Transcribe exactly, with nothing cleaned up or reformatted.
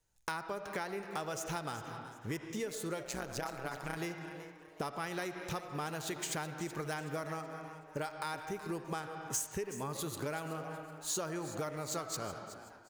आपतकालीन अवस्थामा वित्तीय सुरक्षा जाल राख्नाले तपाईलाई थप मानसिक शान्ति प्रदान गर्न र आर्थिक रूपमा स्थिर महसुस गराउन सहयोग गर्न सक्छ।